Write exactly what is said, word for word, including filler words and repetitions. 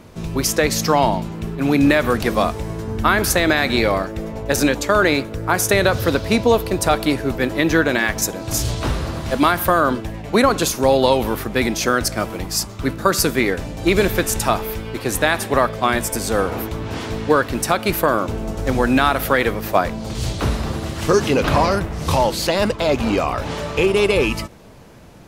We stay strong, and we never give up. I'm Sam Aguiar. As an attorney, I stand up for the people of Kentucky who've been injured in accidents. At my firm, we don't just roll over for big insurance companies. We persevere, even if it's tough, because that's what our clients deserve. We're a Kentucky firm, and we're not afraid of a fight. Hurt in a car? Call Sam Aguiar, eight eight eight,